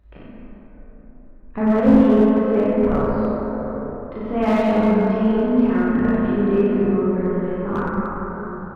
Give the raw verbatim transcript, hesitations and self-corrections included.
I write again to say a post, to say I shall maintain the town a few days longer than I thought.